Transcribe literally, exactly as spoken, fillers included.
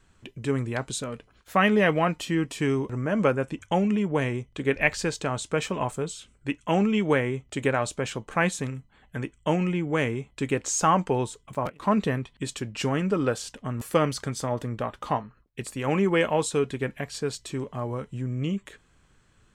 doing the episode. Finally, I want you to remember that the only way to get access to our special offers, the only way to get our special pricing, and the only way to get samples of our content is to join the list on firms consulting dot com. It's the only way also to get access to our unique